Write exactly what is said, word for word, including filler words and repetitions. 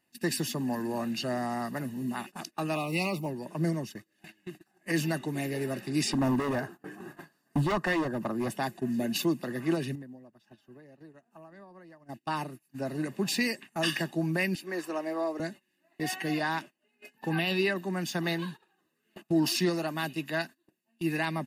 Els textos són molt bons. Uh, bueno, el de la Diana és molt bo, el meu no ho sé. És una comèdia divertidíssima, el d'ella. Jo creia que per dir estava convençut, perquè aquí la gent ve molt a passar-s'ho bé, a riure. A la meva obra hi ha una part de riure. Potser el que convenç més de la meva obra és que hi ha comèdia al començament, pulsió dramàtica i drama